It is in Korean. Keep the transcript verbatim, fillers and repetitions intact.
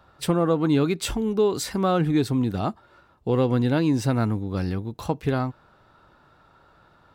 촌오라버니 여기 청도 새마을 휴게소입니다. 오라버니랑 인사 나누고 가려고 커피랑